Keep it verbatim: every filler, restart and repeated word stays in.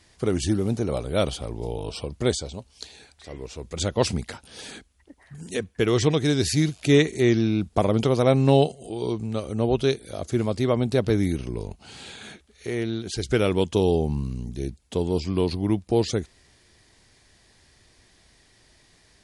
previsiblemente le va a llegar, salvo sorpresas, ¿no? Salvo sorpresa cósmica. Eh, pero eso no quiere decir que el Parlamento catalán no, no, no vote afirmativamente a pedirlo. El, se espera el voto de todos los grupos